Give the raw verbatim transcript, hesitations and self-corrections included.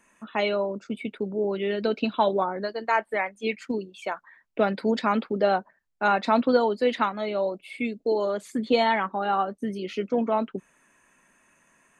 还有出去徒步，我觉得都挺好玩的，跟大自然接触一下。短途、长途的，呃，长途的我最长的有去过四天，然后要自己是重装徒